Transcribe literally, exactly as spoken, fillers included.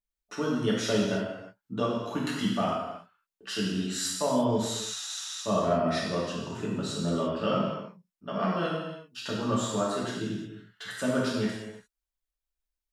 płynnie przejdę do Quick Tipa, czyli sponsora naszego odcinku firmy Synology. No mamy szczególną sytuację, czyli czy chcemy, czy nie